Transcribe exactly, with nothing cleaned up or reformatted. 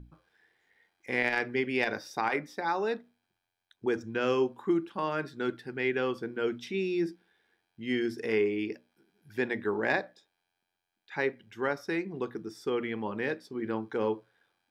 and maybe add a side salad with no croutons, no tomatoes, and no cheese. Use a vinaigrette type dressing. Look at the sodium on it so we don't go